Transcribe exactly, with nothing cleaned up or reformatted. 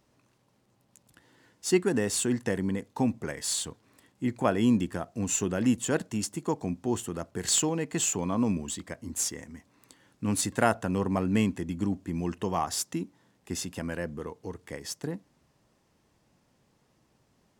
Segue adesso il termine complesso, il quale indica un sodalizio artistico composto da persone che suonano musica insieme. Non si tratta normalmente di gruppi molto vasti, che si chiamerebbero orchestre,